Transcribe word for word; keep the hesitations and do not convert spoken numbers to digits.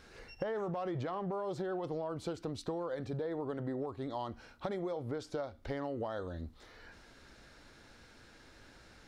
Hey everybody, John Burroughs here with Alarm System Store, and today we're going to be working on Honeywell Vista panel wiring.